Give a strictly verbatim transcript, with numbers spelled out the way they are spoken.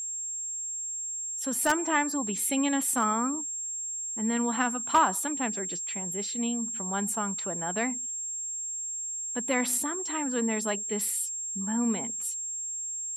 So sometimes we'll be singing a song and then we'll have a pause. Sometimes we're just transitioning from one song to another. But there are some times when there's like this moment